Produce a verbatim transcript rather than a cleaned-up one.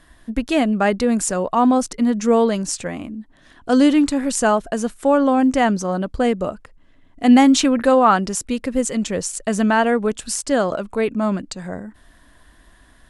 Begin by doing so almost in a drolling strain, alluding to herself as a forlorn damsel in a playbook, and then she would go on to speak of his interests as a matter which was still of great moment to her.